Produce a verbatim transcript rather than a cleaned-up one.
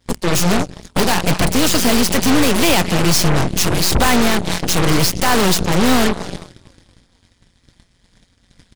Pues no. Oiga, el Partido Socialista tiene una idea clarísima sobre España, sobre el Estado español.